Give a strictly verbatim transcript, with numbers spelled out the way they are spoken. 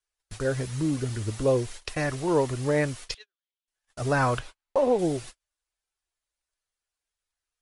The bear had moved under the blow. Tad whirled and ran aloud. "Oh!"